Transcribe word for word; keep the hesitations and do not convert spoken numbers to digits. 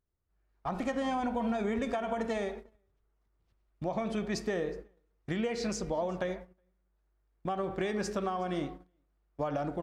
అంతకితం ఏమనుకుంటున్నా, వీళ్ళు కనపడితే మొహం చూపిస్తే రిలేషన్స్ బాగుంటాయి, మనం ప్రేమిస్తున్నామని వాళ్ళు అనుకుంటారు.